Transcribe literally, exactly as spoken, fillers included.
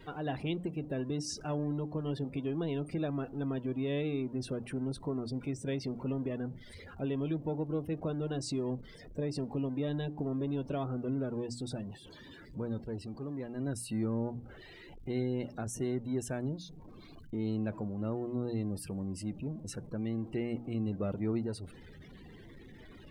a la gente que tal vez aún no conoce, aunque yo imagino que la, la mayoría de, de soachunos conocen que es Tradición Colombiana. Hablemosle un poco, profe, cuándo nació Tradición Colombiana, cómo han venido trabajando a lo largo de estos años. Bueno, Tradición Colombiana nació eh, hace diez años en la Comuna uno de nuestro municipio, exactamente en el barrio Villa Sofía.